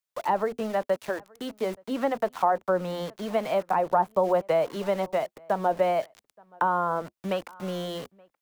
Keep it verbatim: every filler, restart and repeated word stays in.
everything that the church teaches, even if it's hard for me, even if I wrestle with it, even if it, some of it um, makes me